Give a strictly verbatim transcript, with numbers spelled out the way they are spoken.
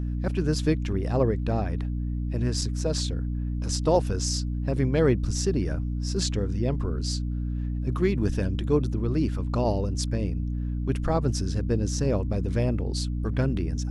After this victory, Alaric died, and his successor, Astolphus, having married Placidia, sister of the emperors, agreed with them to go to the relief of Gaul and Spain, which provinces had been assailed by the Vandals, Burgundians,